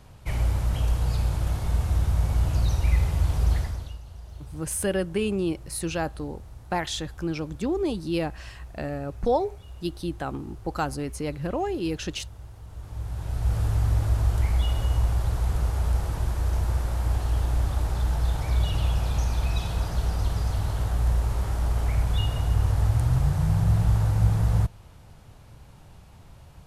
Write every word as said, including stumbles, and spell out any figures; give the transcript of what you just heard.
В середині сюжету перших книжок Дюни є е, Пол, який там показується як герой, і якщо